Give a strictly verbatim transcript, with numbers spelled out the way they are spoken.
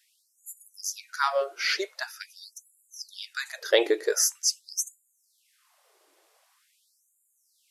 Die Karre schiebt der Verwalter ihre Getränkekisten zu.